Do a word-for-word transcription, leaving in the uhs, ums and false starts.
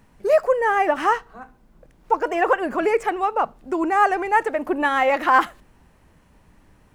เรียกคุณนายเหรอคะปกติแล้วคนอื่นเขาเรียกฉันว่าแบบดูหน้าแล้วไม่น่าจะเป็นคุณนายอะค่ะ